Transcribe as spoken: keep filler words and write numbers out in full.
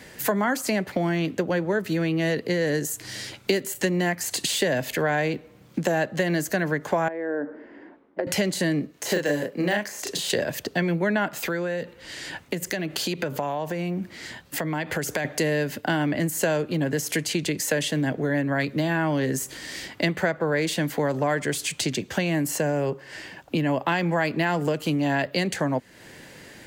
From our standpoint, the way we're viewing it is it's the next shift, right, that then is going to require attention to the next shift. I mean, we're not through it. It's going to keep evolving from my perspective. Um, and so, you know, this strategic session that we're in right now is in preparation for a larger strategic plan. So, you know, I'm right now looking at internal